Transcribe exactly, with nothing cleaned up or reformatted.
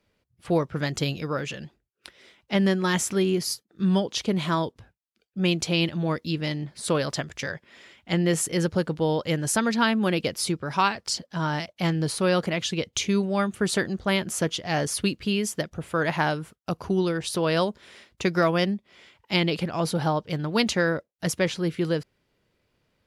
for preventing erosion. And then lastly, mulch can help maintain a more even soil temperature. And this is applicable in the summertime when it gets super hot, uh, and the soil can actually get too warm for certain plants, such as sweet peas that prefer to have a cooler soil to grow in. And it can also help in the winter, especially if you live